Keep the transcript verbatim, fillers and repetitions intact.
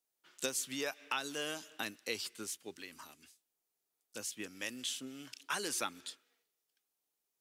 dass wir alle ein echtes Problem haben. Dass wir Menschen allesamt